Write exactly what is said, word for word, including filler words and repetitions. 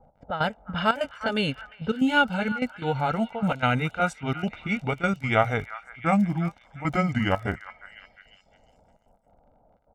बार भारत समेत दुनिया भर में त्योहारों को मनाने का स्वरूप ही बदल दिया है, रंग रूप बदल दिया है।